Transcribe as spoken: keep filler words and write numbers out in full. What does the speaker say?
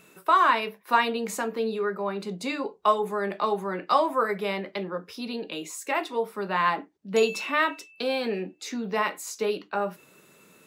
Five, finding something you are going to do over and over and over again and repeating a schedule for that. They tapped in to that state of